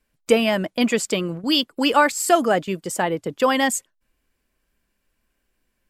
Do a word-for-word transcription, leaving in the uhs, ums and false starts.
damn interesting week. We are so glad you've decided to join us.